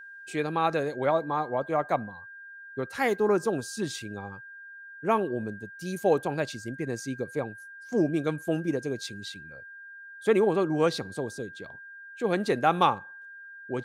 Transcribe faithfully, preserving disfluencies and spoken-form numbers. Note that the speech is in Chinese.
觉得妈的我要妈我要对他干嘛？有太多的这种事情啊，让我们的 default 状态其实已经变成是一个非常负面跟封闭的这个情形了。所以你问我说如何享受社交，就很简单嘛。